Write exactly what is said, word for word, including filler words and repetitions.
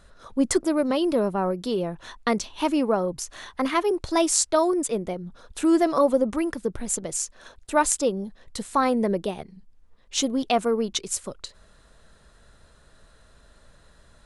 We took the remainder of our gear and heavy robes, and having placed stones in them, threw them over the brink of the precipice, thrusting to find them again, should we ever reach its foot.